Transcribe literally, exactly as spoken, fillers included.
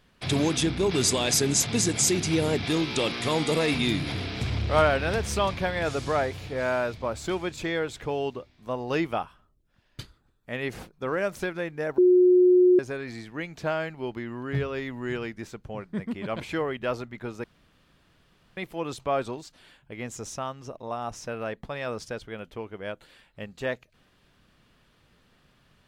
Towards your builder's licence, visit c t i build dot com dot a u. Righto, now that song coming out of the break uh, is by Silverchair. It's called The Lever. And if the round seventeen now has that as his ringtone, we'll be really, really disappointed in the kid. I'm sure he doesn't, because the twenty-four disposals against the Suns last Saturday. Plenty of other stats we're going to talk about. And Jack,